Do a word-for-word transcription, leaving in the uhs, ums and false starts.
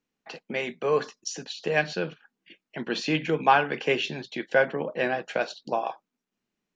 made both substantive and procedural modifications to federal antitrust law.